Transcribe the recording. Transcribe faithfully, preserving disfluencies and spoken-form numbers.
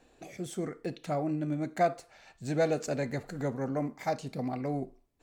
حسور التاون ممكات زبالة صدقف كقبرلهم حاتيتهم علو